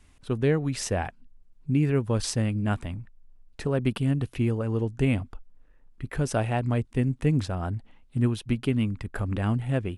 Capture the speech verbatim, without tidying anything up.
So there we sat, neither of us saying nothing, till I began to feel a little damp, because I had my thin things on, and it was beginning to come down heavy.